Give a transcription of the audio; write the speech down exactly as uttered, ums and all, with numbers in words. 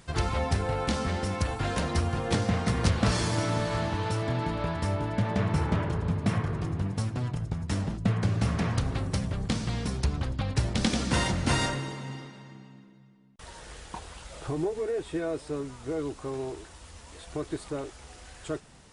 Pa mogu reći, ja sam veliko sportista, čak